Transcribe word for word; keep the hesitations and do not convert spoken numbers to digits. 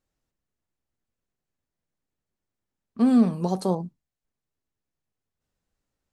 응, 맞아.